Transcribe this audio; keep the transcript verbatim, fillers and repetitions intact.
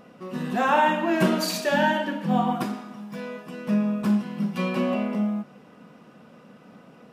that I will stand upon.